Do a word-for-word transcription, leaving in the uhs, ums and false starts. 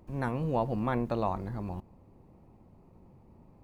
หนังหัวผมมันตลอดนะครับหมอ